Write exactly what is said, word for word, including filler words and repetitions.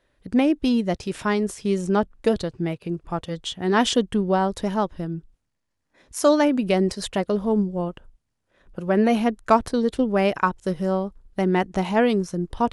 It may be that he finds he is not good at making pottage, and I should do well to help him." So they began to straggle homeward. But when they had got a little way up the hill, they met the herrings and pottage